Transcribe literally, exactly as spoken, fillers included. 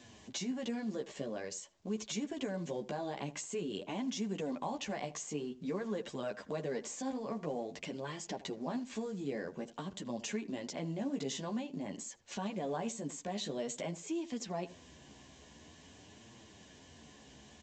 Juvederm Lip Fillers. With Juvederm Volbella X C and Juvederm Ultra X C, your lip look, whether it's subtle or bold, can last up to one full year with optimal treatment and no additional maintenance. Find a licensed specialist and see if it's right.